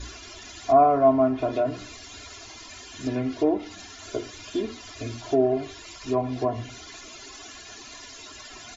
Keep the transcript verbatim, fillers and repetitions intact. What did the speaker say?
R. Ramachandran, Milenko Sircki, and Koh Yong Guan.